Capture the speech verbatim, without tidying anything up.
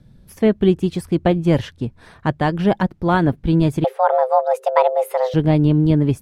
политической поддержки, а также от планов принять реформы в области борьбы с разжиганием ненависти